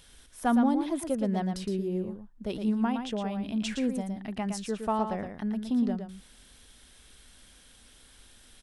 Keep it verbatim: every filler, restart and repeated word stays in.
Someone has given them to you, that you might join in treason against your father and the kingdom.